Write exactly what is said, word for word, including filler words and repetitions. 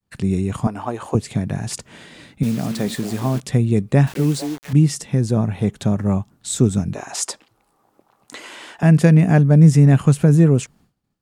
تخلیه خانه‌های خود کرده است. این آتش‌سوزی‌ها طی ده روز بیست هزار هکتار را سوزانده است. انتونی البنیزی نخست وزیر